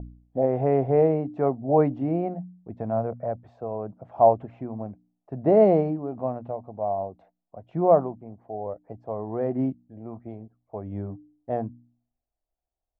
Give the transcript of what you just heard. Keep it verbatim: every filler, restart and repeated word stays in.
Hey, hey, hey, it's your boy Gene with another episode of How to Human. Today we're going to talk about what you are looking for. It's already looking for you. And